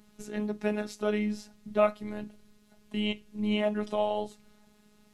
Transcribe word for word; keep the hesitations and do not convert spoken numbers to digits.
Independent studies document the Neanderthals